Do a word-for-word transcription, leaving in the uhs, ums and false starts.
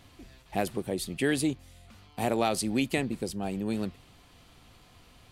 Hasbrook Heights, New Jersey. I had a lousy weekend because my New England